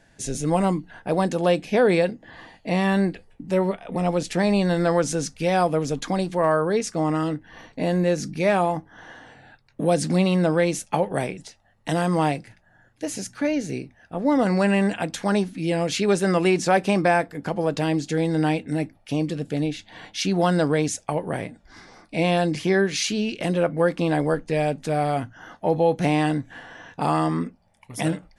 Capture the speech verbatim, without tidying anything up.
And when I'm, I went to Lake Harriet, and there, when I was training, and there was this gal, there was a twenty-four hour race going on, and this gal was winning the race outright. And I'm like, this is crazy. A woman winning a twenty, you know, she was in the lead. So I came back a couple of times during the night, and I came to the finish. She won the race outright. And here she ended up working. I worked at uh, Obopan. Um, What's and that?